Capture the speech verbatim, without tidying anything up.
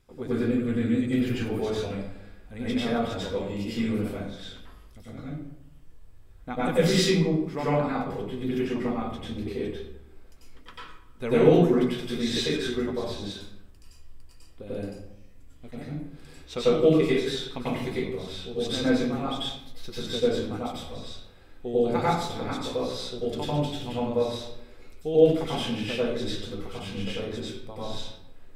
with an, with an individual voice on it, and each house has got E Q and effects. Okay? Now, every single drum output, individual drum output in the kit, they're all grouped to these six group buses there. Okay? So, so all the kits come to the kick bus, all the snares and claps to the snares and claps bus, all the hats to the hats bus, all the toms to the tom bus, all percussion and shakers to the percussion and shakers bus,